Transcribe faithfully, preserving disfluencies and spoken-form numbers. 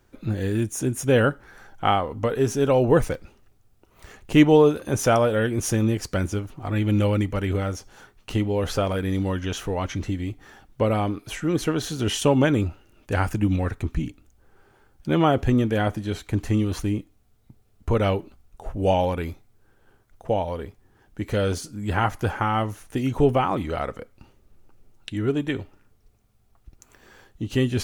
It's it's there, uh, but is it all worth it? Cable and satellite are insanely expensive. I don't even know anybody who has cable or satellite anymore just for watching T V. But um, streaming services, there's so many, they have to do more to compete. And in my opinion, they have to just continuously put out quality. Quality. Because you have to have the equal value out of it. You really do. You can't just